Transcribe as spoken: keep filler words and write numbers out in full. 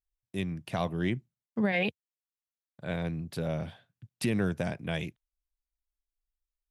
in Calgary. Right. And uh, dinner that night.